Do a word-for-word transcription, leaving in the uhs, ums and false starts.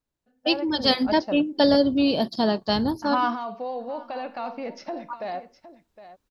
एक पता है क्यों मजेंटा अच्छा पिंक लगता है? कलर भी अच्छा लगता है ना साड़ी। हाँ हाँ, वो वो कलर काफी अच्छा लगता है।